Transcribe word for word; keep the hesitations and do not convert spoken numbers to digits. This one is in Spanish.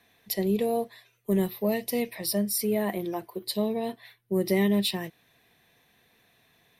Ha tenido una fuerte presencia en la cultura moderna china.